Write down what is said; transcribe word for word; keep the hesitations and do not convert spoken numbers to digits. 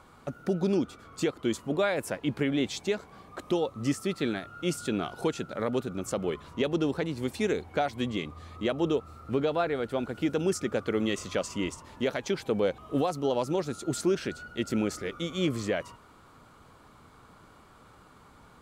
отпугнуть тех, кто испугается, и привлечь тех, кто действительно истинно хочет работать над собой. Я буду выходить в эфиры каждый день. Я буду выговаривать вам какие-то мысли, которые у меня сейчас есть. Я хочу, чтобы у вас была возможность услышать эти мысли и их взять.